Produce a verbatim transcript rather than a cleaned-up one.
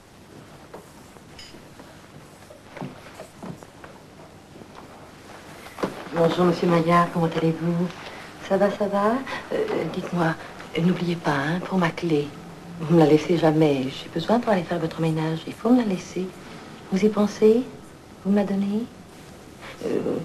Bonjour, monsieur Maillard, comment allez-vous? Ça va, ça va? euh, Dites-moi, n'oubliez pas, hein, pour ma clé. Vous ne me la laissez jamais. J'ai besoin pour aller faire votre ménage. Il faut me la laisser. Vous y pensez? Vous me la donnez? euh,